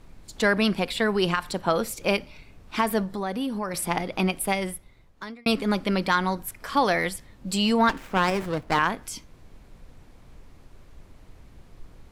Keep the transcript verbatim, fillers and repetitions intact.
disturbing picture we have to post. It has a bloody horse head, and it says underneath in like the McDonald's colors, do you want fries with that?